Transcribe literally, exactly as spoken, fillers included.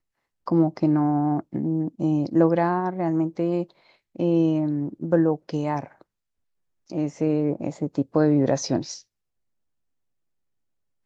como que no mm, eh, logra realmente em, bloquear ese, ese tipo de vibraciones.